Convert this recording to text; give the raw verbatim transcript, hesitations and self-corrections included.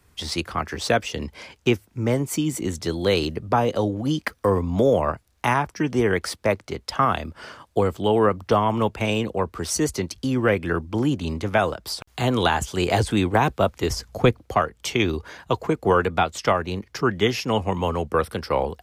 emergency contraception if menses is delayed by a week or more after their expected time, or if lower abdominal pain or persistent irregular bleeding develops. And lastly, as we wrap up this quick part two, a quick word about starting traditional hormonal birth control